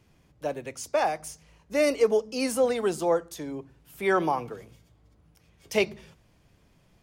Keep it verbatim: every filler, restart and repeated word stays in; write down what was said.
that it expects, then it will easily resort to fear-mongering. Take